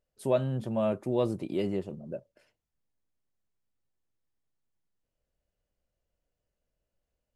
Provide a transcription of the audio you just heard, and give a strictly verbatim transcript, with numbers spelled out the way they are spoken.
钻什么桌子底下去什么的。